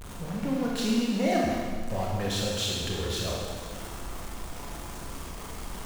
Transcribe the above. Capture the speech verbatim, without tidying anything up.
Wonder what's eating him, thought Miss Hudson to herself.